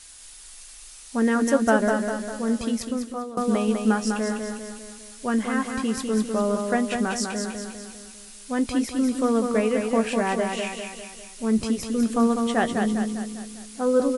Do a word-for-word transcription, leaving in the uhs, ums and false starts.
one ounce of butter, one teaspoonful of made mustard, one half teaspoonful of French mustard, one teaspoonful of grated horseradish, one teaspoonful of chutney, a little